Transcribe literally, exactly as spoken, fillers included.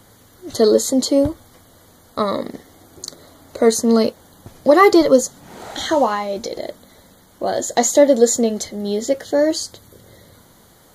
to listen to. Um, personally, what I did was, how I did it was, I started listening to music first,